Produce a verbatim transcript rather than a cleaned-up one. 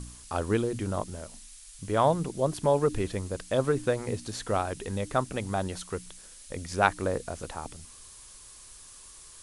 I really do not know, beyond once more repeating that everything is described in the accompanying manuscript exactly as it happened.